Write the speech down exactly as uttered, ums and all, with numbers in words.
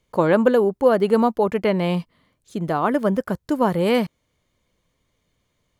குழம்புல உப்பு அதிகமா போட்டுட்டேனே, இந்த ஆளு வந்து கத்துவாரே.